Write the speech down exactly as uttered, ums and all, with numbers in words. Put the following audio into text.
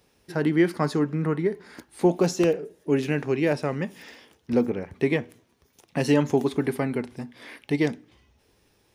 सारी वेव्स कहाँ से ओरिजिनेट हो रही है, फोकस से ओरिजिनेट हो रही है, ऐसा हमें लग रहा है। ठीक है, ऐसे ही हम फोकस को डिफाइन करते हैं। ठीक है,